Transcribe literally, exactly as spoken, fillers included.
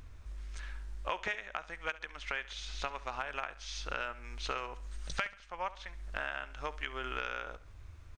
Okay, I think that demonstrates some of the highlights. Um, so thanks for watching, and hope you will uh,